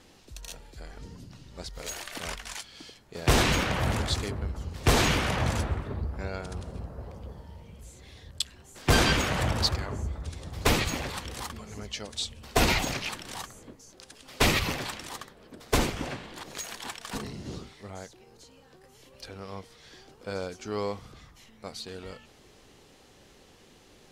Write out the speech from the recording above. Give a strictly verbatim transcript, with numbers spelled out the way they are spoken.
Okay, that's better. Right. Yeah, escape him. Um, scout. Not to make shots. Right. Turn it off. Uh, draw. That's the alert.